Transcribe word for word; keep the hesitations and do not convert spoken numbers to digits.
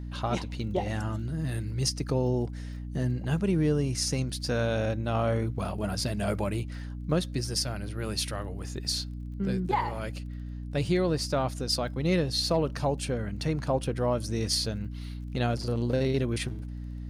hard yeah. to pin yeah. down and mystical, and nobody really seems to know. Well, when I say nobody, most business owners really struggle with this. They, mm. yeah. They're like, they hear all this stuff that's like, we need a solid culture and team culture drives this, and you know, as a leader we should